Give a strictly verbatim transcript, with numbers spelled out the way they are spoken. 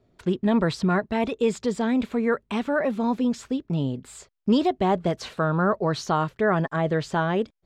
Sleep Number Smart Bed is designed for your ever-evolving sleep needs. Need a bed that's firmer or softer on either side?